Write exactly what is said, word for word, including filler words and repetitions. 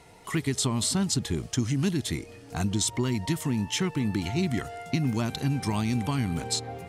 Crickets are sensitive to humidity and display differing chirping behavior in wet and dry environments,